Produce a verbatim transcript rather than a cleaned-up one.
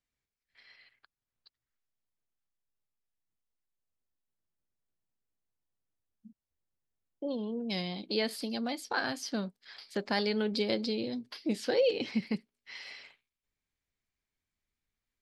Sim, é. E assim é mais fácil. Você tá ali no dia a dia. Isso aí.